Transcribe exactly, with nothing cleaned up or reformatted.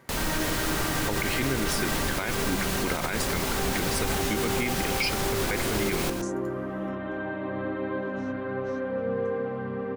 Auch durch Hindernisse wie Treibgut oder Eisgang können Gewässer vorübergehend ihre Schöpfbarkeit verlieren.